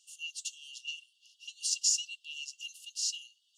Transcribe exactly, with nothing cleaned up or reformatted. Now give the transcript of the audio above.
Performed two years later, he was succeeded by his infant son,